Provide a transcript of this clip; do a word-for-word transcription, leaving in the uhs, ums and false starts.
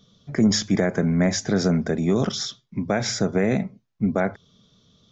Que inspirat en mestres anteriors, va saber, va...